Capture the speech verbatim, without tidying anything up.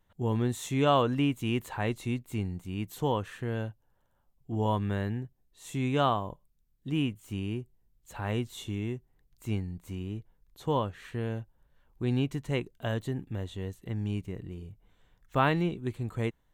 我们需要立即采取紧急措施。我们需要立即采取紧急措施。We need to take urgent measures immediately. Finally, we can create